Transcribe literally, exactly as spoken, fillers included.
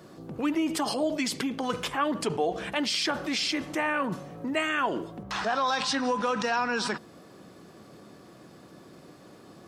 We need to hold these people accountable and shut this shit down now. That election will go down as the